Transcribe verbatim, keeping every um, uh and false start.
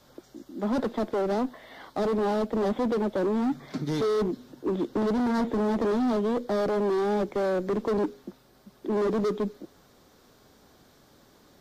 बहुत अच्छा प्रोग्राम। और मैं एक मैसेज देना चाहती हूँ कि मेरी माँ सुनना तो नहीं हैगी और मैं एक बिल्कुल मेरी बेटी